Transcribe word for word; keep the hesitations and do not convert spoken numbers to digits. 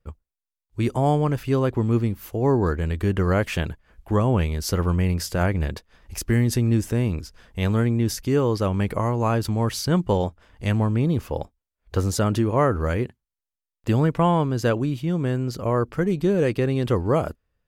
We all want to feel like we're moving forward in a good direction, growing instead of remaining stagnant, experiencing new things, and learning new skills that will make our lives more simple and more meaningful. Doesn't sound too hard, right? The only problem is that we humans are pretty good at getting into ruts.